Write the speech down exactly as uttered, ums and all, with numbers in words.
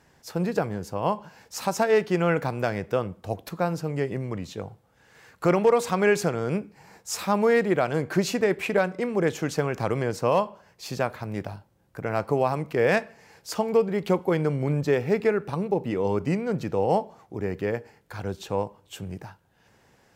선지자면서 사사의 기능을 감당했던 독특한 성경 인물이죠. 그러므로 사무엘서는 사무엘이라는 그 시대에 필요한 인물의 출생을 다루면서 시작합니다. 그러나 그와 함께 성도들이 겪고 있는 문제 해결 방법이 어디 있는지도 우리에게 가르쳐 줍니다.